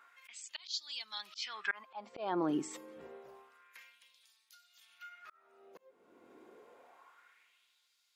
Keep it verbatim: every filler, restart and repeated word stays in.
especially among children and families.